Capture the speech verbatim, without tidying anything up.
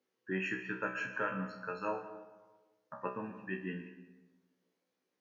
ты ещё всё так шикарно сказал а потом у тебя деньги